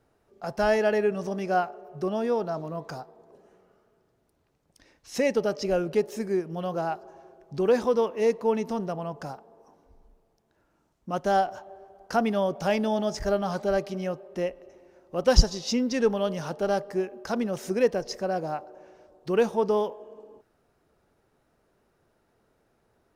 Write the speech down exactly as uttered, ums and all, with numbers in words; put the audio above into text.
与えられる望みがどのようなものか、生徒たちが受け継ぐものがどれほど栄光に富んだものか、また神の大能の力の働きによって私たち信じる者に働く神の優れた力がどれほど